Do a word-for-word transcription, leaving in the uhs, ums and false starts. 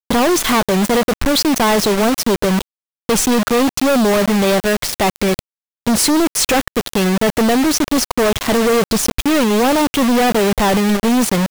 It always happens that if a person's eyes are once opened, they see a great deal more than they ever expected, and soon it struck the king that the members of his court had a way of disappearing one after the other without any reason,